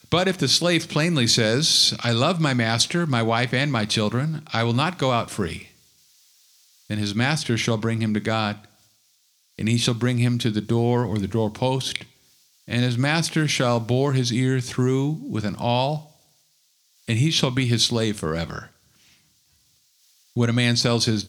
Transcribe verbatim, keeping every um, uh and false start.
But if the slave plainly says, I love my master, my wife, and my children, I will not go out free, then his master shall bring him to God, and he shall bring him to the door or the doorpost, and his master shall bore his ear through with an awl, and he shall be his slave forever. When a man sells his